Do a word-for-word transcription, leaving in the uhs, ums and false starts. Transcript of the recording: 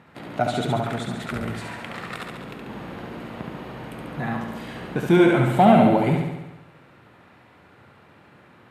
That's just my personal experience. Now, the third and final way